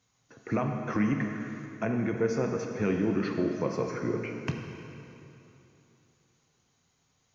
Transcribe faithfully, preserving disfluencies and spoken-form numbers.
Plum Creek, einem Gewässer, das periodisch Hochwasser führt.